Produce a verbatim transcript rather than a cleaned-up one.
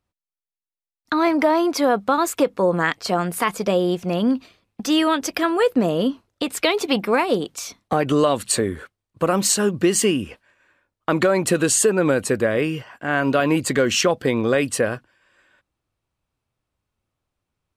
I'm going to a basketball match on Saturday evening. Do you want to come with me? It's going to be great. I'd love to, but I'm so busy. I'm going to the cinema today, and I need to go shopping later.